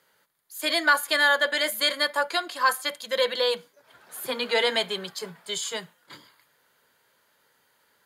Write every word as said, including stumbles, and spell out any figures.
Senin maskeni arada böyle zerine takıyorum ki hasret giderebileyim. Seni göremediğim için düşün.